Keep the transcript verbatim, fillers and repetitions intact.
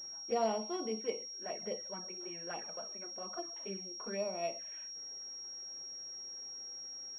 Yeah, so they said like that's one thing they like about Singapore, cause in Korea, right,